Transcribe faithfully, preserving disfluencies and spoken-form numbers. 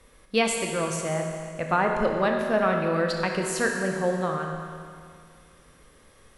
Yes, the girl said. If I put one foot on yours, I could certainly hold on.